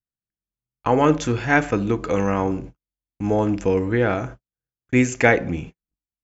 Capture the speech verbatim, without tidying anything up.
I want to have a look around Monrovia. Please guide me.